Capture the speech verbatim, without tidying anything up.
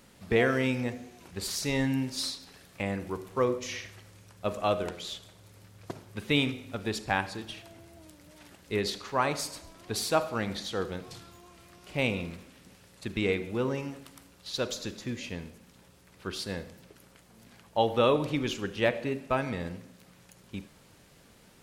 bearing the sins and reproach of others. The theme of this passage is Christ, the suffering servant, came to be a willing substitution for sin. Although he was rejected by men, he